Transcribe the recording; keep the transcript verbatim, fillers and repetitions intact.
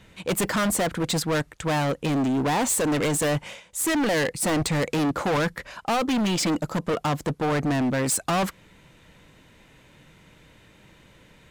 It's a concept which has worked well in the U S, and there is a similar centre in Cork. I'll be meeting a couple of the board members of